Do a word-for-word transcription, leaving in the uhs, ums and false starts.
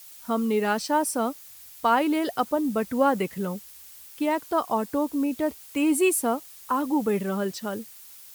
हम निराशासँ पाइ लेल अपन बटुआ देखलहुँ किएक तँ ऑटोक मीटर तेजीसँ आगू बढ़ि रहल छल।